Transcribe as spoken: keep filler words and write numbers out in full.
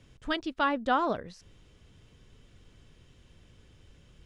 twenty-five dollars.